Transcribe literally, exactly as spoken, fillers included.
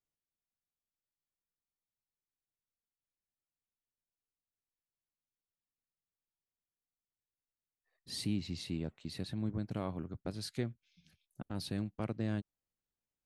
Sí, sí, sí, aquí se hace muy buen trabajo. Lo que pasa es que hace un par de años